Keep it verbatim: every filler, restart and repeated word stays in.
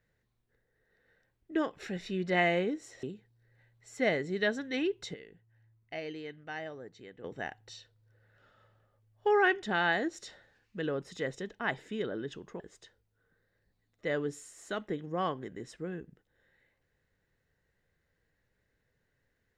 Not for a few days. He says he doesn't need to. Alien biology and all that. Or I'm tired, my lord suggested. I feel a little traumatized. There was something wrong in this room.